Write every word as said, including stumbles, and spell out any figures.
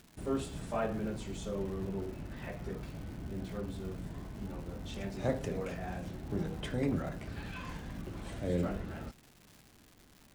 first five minutes or so were a little hectic in terms of, you know, the chances hectic. Florida had. It was a train wreck. I